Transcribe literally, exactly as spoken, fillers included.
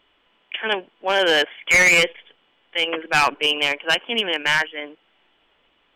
kind of one of the scariest things about being there, because I can't even imagine